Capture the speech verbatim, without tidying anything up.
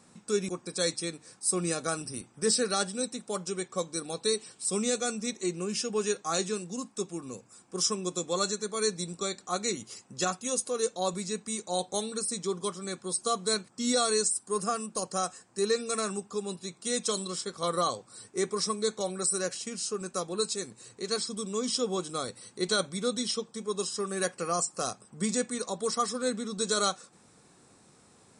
তৈরি করতে চাইছেন সোনিয়া গান্ধী। দেশের রাজনৈতিক পর্যবেক্ষকদের মতে সোনিয়া গান্ধীর এই নৈশভোজের আয়োজন গুরুত্বপূর্ণ। প্রসঙ্গত বলা যেতে পারে, দিন কয়েক আগেই জাতীয় স্তরে অবিজেপি অকংগ্রেসি জোট গঠনের প্রস্তাব দেন টিআরএস প্রধান তথা তেলেঙ্গানার মুখ্যমন্ত্রী কে চন্দ্রশেখর রাও। এ প্রসঙ্গে কংগ্রেসের এক শীর্ষ নেতা বলেছেন, এটা শুধু নৈশভোজ নয়, এটা বিরোধী শক্তি প্রদর্শনের একটা রাস্তা। বিজেপির অপশাসনের বিরুদ্ধে যারা